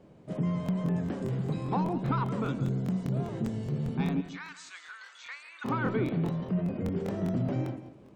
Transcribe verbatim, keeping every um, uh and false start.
Paul Kaufman and jazz singer Shane Harvey.